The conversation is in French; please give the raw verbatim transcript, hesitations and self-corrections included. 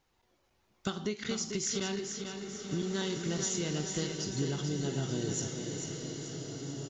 Par décret spécial, Mina est placée à la tête de l'armée navarraise.